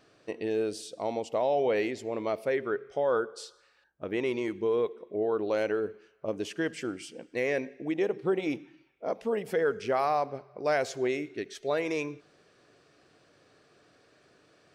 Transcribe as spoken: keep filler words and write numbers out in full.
is almost always one of my favorite parts of any new book or letter of the Scriptures. And we did a pretty, a pretty fair job last week explaining